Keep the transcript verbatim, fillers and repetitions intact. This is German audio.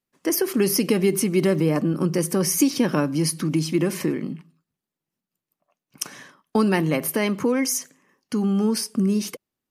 desto flüssiger wird sie wieder werden und desto sicherer wirst du dich wieder fühlen. Und mein letzter Impuls, du musst nicht